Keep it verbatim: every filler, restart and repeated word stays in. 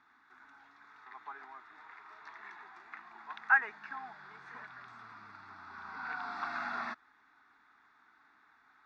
Ça va pas aller loin plus. Ah les cons.